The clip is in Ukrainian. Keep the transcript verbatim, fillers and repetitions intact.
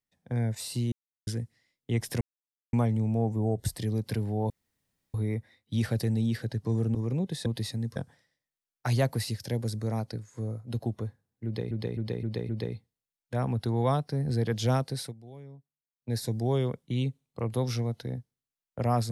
е, всі і екстремальні умови, обстріли, тривоги, їхати, не їхати, повернутися, повернутися, не повернутися. А якось їх треба збирати в докупи людей, людей, людей, людей, людей. Да? Мотивувати, заряджати собою, не собою і продовжувати разом